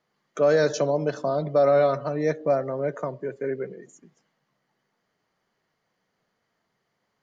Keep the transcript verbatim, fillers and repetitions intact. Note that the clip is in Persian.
گاهی از شما می‌خواهند برای آنها یک برنامه کامپیوتری بنویسید.